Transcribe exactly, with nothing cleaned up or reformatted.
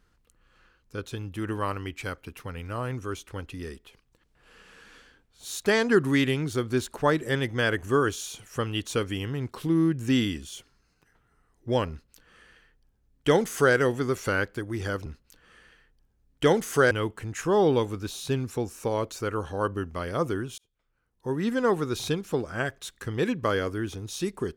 That's in Deuteronomy chapter twenty-nine, verse twenty-eight. Standard readings of this quite enigmatic verse from Nitzavim include these. One, don't fret over the fact that we have Don't fret no control over the sinful thoughts that are harbored by others, or even over the sinful acts committed by others in secret.